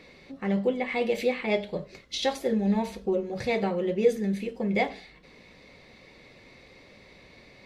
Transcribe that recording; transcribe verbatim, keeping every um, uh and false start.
على كل حاجة في حياتكم. الشخص المنافق والمخادع واللي بيظلم فيكم ده